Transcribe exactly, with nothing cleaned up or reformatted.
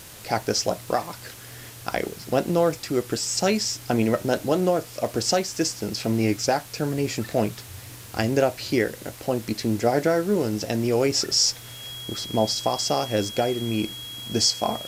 cactus-like rock. I went north to a precise, I mean, went north a precise distance from the exact termination point. I ended up here, at a point between Dry Dry Ruins and the Oasis, whose Mousefasa has guided me this far.